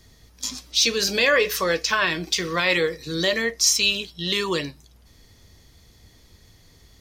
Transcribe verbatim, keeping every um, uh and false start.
She was married for a time to writer Leonard C. Lewin.